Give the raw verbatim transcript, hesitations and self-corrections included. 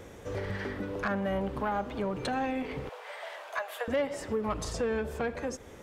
And then grab your dough. And for this, we want to focus